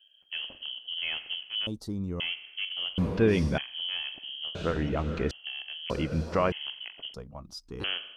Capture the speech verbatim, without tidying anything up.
eighteen year old doing that very youngest, or even driving they once did.